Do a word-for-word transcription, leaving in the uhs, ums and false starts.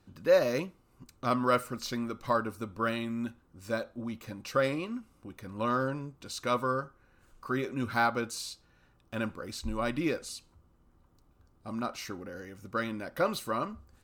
Today, I'm referencing the part of the brain that we can train, we can learn, discover, create new habits, and embrace new ideas. I'm not sure what area of the brain that comes from,